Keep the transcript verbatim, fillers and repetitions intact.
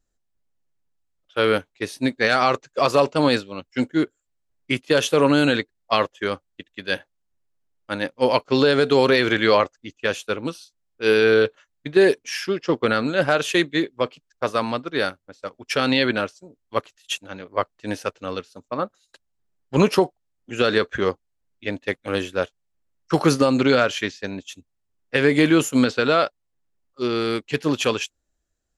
Tabii kesinlikle ya, artık azaltamayız bunu. Çünkü ihtiyaçlar ona yönelik artıyor gitgide. Hani o akıllı eve doğru evriliyor artık ihtiyaçlarımız. Ee, bir de şu çok önemli. Her şey bir vakit kazanmadır ya. Mesela uçağa niye binersin? Vakit için, hani vaktini satın alırsın falan. Bunu çok güzel yapıyor yeni teknolojiler. Çok hızlandırıyor her şeyi senin için. Eve geliyorsun mesela, e, kettle çalıştı.